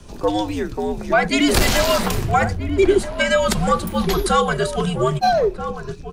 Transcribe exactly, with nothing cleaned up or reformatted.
Come over here, come over here. Why did you say there was, why did you say there was multiple hotel when there's only one hotel when there's